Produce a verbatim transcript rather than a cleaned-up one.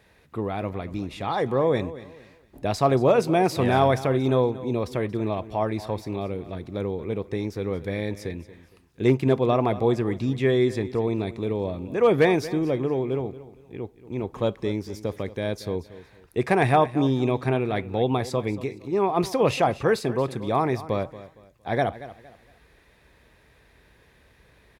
grew out of like being shy, bro, and that's all it was, man. So yeah. now I started, you know, you know, started doing a lot of parties, hosting a lot of like little little things, little events, and linking up a lot of my boys that were D Js and throwing like little um, little events, dude, like little little little you know club things and stuff like that. So it kind of helped me, you know, kind of like mold myself and get, you know, I'm still a shy person, bro, to be honest, but I gotta